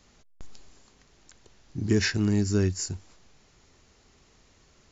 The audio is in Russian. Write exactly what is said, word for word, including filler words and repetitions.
бешеные зайцы